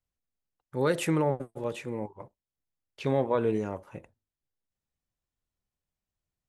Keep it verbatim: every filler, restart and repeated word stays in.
Ouais, tu me l'envoies, tu me l'envoies. Tu m'envoies le lien après.